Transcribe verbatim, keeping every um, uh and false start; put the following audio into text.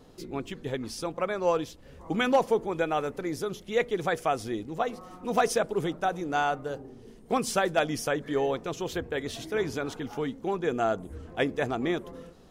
um tipo de remissão para menores. O menor foi condenado a três anos, o que é que ele vai fazer? Não vai, não vai se aproveitar de nada. Quando sai dali, sai pior. Então, se você pega esses três anos que ele foi condenado a internamento,